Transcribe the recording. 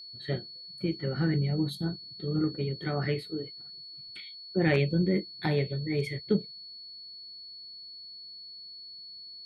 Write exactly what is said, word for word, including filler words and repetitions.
O sea, te, te vas a venir a gozar todo lo que yo trabajé y sudé. Pero ahí es donde, ahí es donde dices tú,